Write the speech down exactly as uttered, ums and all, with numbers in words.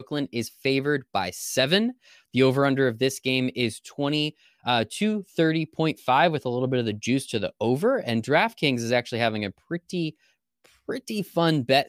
Brooklyn is favored by seven. The over-under of this game is twenty-two thirty point five with a little bit of the juice to the over. And DraftKings is actually having a pretty, pretty fun bet